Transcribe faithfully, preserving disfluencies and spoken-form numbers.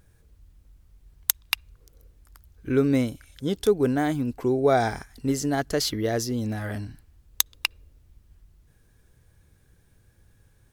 Lome ni Togo na ahenkuro wa nizina atahye wiaze nyinara no.